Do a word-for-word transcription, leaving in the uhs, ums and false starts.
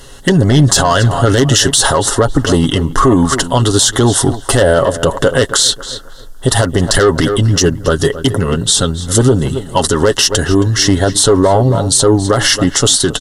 In the meantime, her ladyship's health rapidly improved under the skillful care of Doctor X. It had been terribly injured by the ignorance and villainy of the wretch to whom she had so long and so rashly trusted.